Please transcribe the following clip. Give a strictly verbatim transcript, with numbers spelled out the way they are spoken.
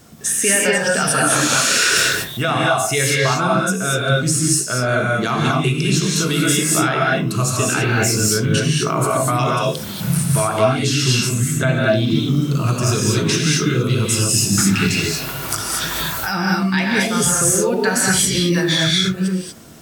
sehr, dass ich da sein darf. Ja, sehr spannend. Du bist äh, ja, mit Englisch unterwegs und hast dir ein eigenes Learning aufgebaut. War Englisch schon früh dein Leben? Hat das eine Rolle gespielt oder wie hat sich das entwickelt? Ähm, eigentlich war es so, dass ich in der Schule